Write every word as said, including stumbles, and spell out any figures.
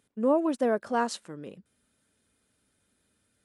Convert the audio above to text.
nor was there a class for me.